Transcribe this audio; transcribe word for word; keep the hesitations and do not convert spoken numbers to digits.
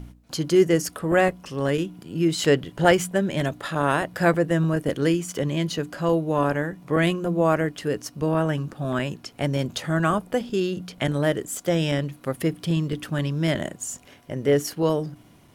To do this correctly, you should place them in a pot, cover them with at least an inch of cold water, bring the water to its boiling point, and then turn off the heat and let it stand for fifteen to twenty minutes. And this will